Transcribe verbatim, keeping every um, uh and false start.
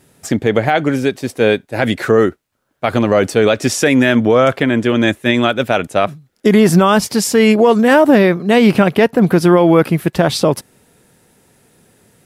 Asking people, how good is it just to, to have your crew back on the road too? Like just seeing them working and doing their thing, like they've had it tough. It is nice to see. Well, now they now you can't get them because they're all working for Tash Sultan.